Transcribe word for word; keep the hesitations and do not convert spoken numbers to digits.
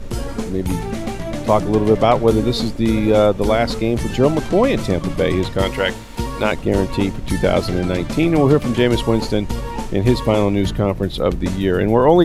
maybe talk a little bit about whether this is the uh, the last game for Gerald McCoy in Tampa Bay. His contract not guaranteed for two thousand nineteen. And we'll hear from Jameis Winston in his final news conference of the year. And we're only